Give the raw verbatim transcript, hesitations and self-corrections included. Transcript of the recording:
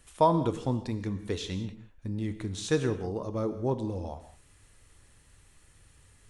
fond of hunting and fishing, and knew considerable about wood lore.